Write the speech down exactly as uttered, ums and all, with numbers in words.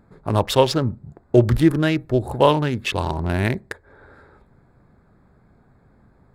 A napsal jsem obdivnej, pochvalný článek,